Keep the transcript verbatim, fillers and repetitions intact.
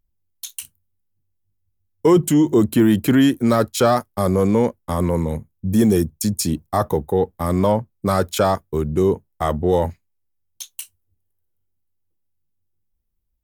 Otu okirikiri na-acha anụnụ anụnụ dị n'etiti akụkụ anọ na-acha odo abụọ.